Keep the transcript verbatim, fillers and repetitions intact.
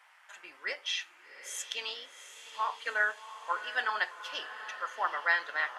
To be rich, skinny, popular, or even own a cape to perform a random act.